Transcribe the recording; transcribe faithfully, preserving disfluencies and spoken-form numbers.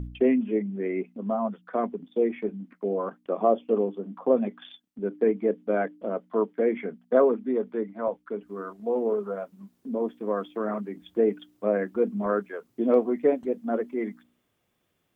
changing the amount of compensation for the hospitals and clinics that they get back uh, per patient. That would be a big help because we're lower than most of our surrounding states by a good margin. You know, if we can't get Medicaid